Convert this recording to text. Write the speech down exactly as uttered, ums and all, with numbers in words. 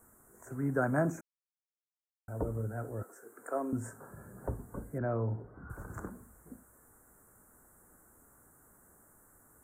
three-dimensional, however that works. It becomes, you know,